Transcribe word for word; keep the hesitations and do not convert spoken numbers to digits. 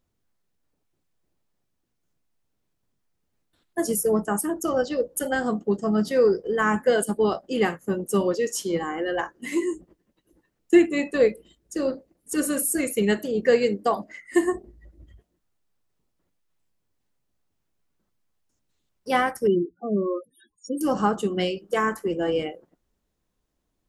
那其实我早上做的就真的很普通的，就拉个差不多一两分钟我就起来了啦。对对对，就就是睡醒的第一个运动。压腿，呃，其实我好久没压腿了耶。